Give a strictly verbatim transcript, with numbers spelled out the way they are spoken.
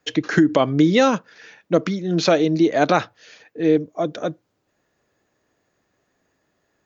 måske køber mere, når bilen så endelig er der. Øh, og, og